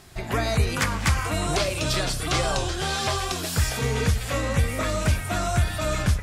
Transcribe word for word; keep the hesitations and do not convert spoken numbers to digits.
Ready, waiting just for you.